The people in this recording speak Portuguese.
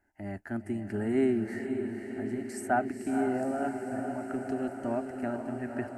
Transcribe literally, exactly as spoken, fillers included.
é, canta em inglês. A gente sabe que ela é uma cantora top, que ela tem um repertório